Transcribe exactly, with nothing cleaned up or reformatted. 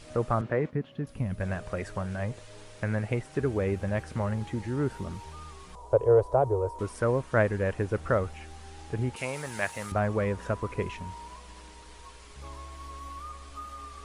So Pompey pitched his camp in that place one night, and then hasted away the next morning to Jerusalem. But Aristobulus was so affrighted at his approach that he came and met him by way of supplication.